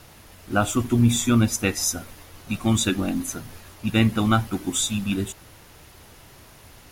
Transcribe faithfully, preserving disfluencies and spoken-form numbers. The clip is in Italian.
La sottomissione stessa, di conseguenza, diventa un atto possibile